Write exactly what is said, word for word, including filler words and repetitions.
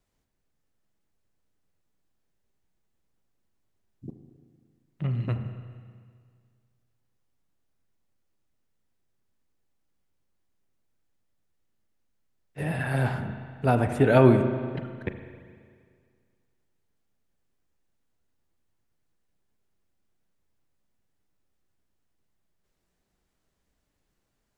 مهم. ياه، لا ده كتير قوي.